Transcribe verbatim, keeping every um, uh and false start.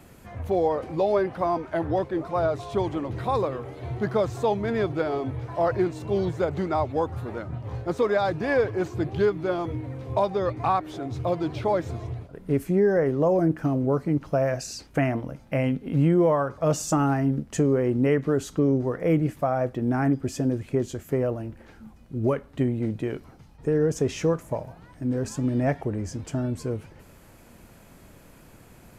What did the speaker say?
for low-income and working-class children of color because so many of them are in schools that do not work for them. And so the idea is to give them other options, other choices. If you're a low-income working-class family and you are assigned to a neighborhood school where eighty-five to ninety percent of the kids are failing, what do you do? There is a shortfall and there's some inequities in terms of